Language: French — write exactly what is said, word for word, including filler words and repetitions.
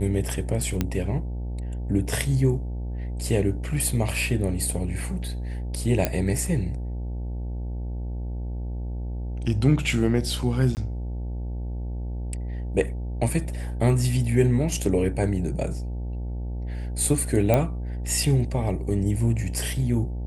ne mettrai pas sur le terrain le trio qui a le plus marché dans l'histoire du foot, qui est la M S N. Et donc tu veux mettre Suarez? Ben, en fait, individuellement, je te l'aurais pas mis de base. Sauf que là, si on parle au niveau du trio